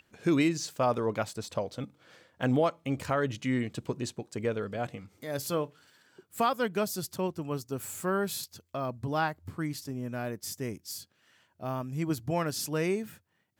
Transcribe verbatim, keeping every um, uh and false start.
Who is Father Augustus Tolton, and what encouraged you to put this book together about him? Yeah, so Father Augustus Tolton was the first uh, black priest in the United States. Um, he was born a slave,